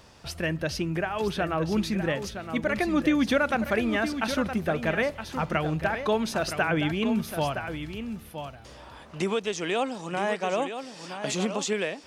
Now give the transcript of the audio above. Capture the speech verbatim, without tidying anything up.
als trenta-cinc graus en alguns indrets. I per aquest motiu, Jonathan Fariñas ha sortit al carrer a preguntar com s'està vivint fora. divuit de juliol, onada de calor. Això és impossible, eh?